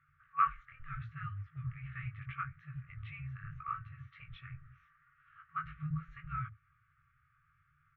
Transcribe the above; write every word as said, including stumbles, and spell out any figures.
Masking ourselves when we find attractive in Jesus and his teachings, and focusing our